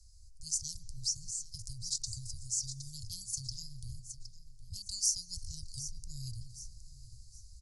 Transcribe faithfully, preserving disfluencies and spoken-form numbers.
These latter persons, if they wish to go through the ceremony in its entirety, may do so without improprieties.